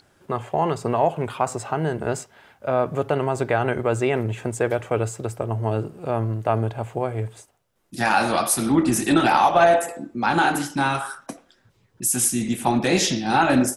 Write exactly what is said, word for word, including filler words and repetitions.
nach vorne ist und auch ein krasses Handeln ist, äh, wird dann immer so gerne übersehen. Und ich finde es sehr wertvoll, dass du das dann nochmal ähm, damit hervorhebst. Ja, also absolut. Diese innere Arbeit, meiner Ansicht nach, ist das die, die Foundation. Ja? Wenn, es,